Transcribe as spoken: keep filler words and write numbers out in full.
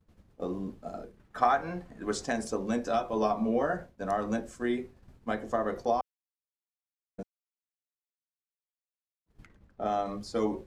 uh, cotton, which tends to lint up a lot more than our lint-free microfiber cloth. Um, so